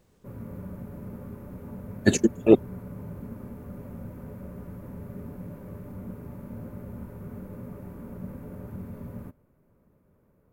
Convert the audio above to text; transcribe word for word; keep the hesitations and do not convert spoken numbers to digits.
Et tu